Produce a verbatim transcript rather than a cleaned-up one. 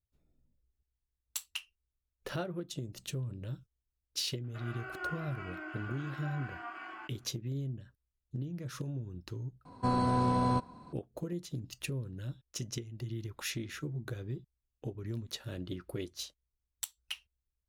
Tihariho kintu kyona kishemereire kutwarwa ngu ihanga, ekibiina ningashi omuntu okukora ekintu kyona kigyendereire kushiisha obugabe oburi omu kihandiiko eki.